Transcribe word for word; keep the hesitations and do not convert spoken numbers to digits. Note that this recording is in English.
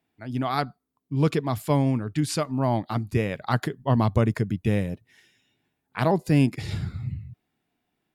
Now, you know, I look at my phone or do something wrong, I'm dead. I could, or my buddy could be dead. I don't think,